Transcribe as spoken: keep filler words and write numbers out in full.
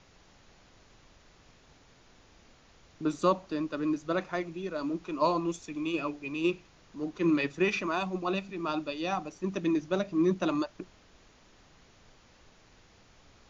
بالظبط، انت بالنسبه لك حاجه كبيره، ممكن اه نص جنيه او جنيه، ممكن ما يفرقش معاهم ولا يفرق مع البياع، بس انت بالنسبه لك ان انت لما